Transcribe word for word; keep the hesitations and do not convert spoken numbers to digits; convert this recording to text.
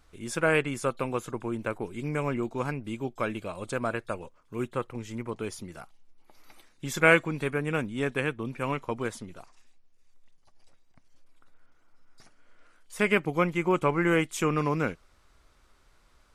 이스라엘이 있었던 것으로 보인다고 익명을 요구한 미국 관리가 어제 말했다고 로이터 통신이 보도했습니다. 이스라엘 군 대변인은 이에 대해 논평을 거부했습니다. 세계보건기구 더블유에이치오는 오늘